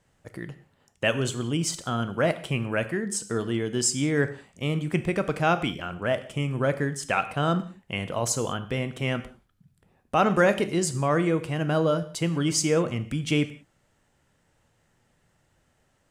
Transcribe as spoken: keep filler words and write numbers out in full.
record that was released on Rat King Records earlier this year, and you can pick up a copy on rat king records dot com and also on Bandcamp. Bottom bracket is Mario Canamella, Tim Riccio, and B J